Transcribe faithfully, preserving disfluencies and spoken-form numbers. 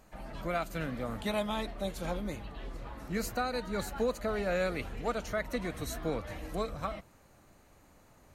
Good afternoon, John. G'day, mate. Thanks for having me. You started your sports career early. What attracted you to sport? What, how